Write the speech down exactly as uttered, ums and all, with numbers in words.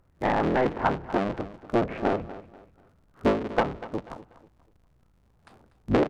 Ngày nay thành phần cơ sở phương tâm tu tập. Biết